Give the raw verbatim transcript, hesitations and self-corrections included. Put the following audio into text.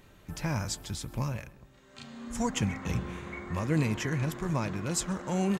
task to supply it. Fortunately, Mother Nature has provided us her own